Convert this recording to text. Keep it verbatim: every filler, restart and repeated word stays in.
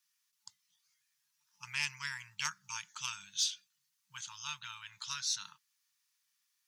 A man wearing dirt bike clothes with a logo in close-up.